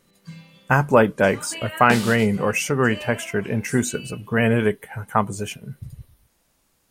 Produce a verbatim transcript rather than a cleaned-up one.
Aplite dikes are fine-grained or sugary-textured intrusives of granitic composition.